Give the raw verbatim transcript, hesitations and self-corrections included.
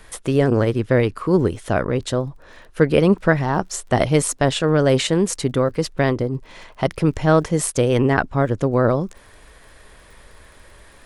the young lady very coolly, thought Rachel, forgetting perhaps that his special relations to Dorcas Brandon had compelled his stay in that part of the world.